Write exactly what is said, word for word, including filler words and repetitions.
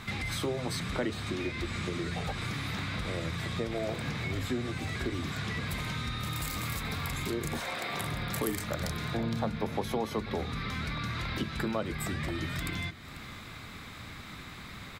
服装もしっかりしているということで、えー、とても二重にびっくりです。これですかね、ちゃんと保証書とピックまでついているという。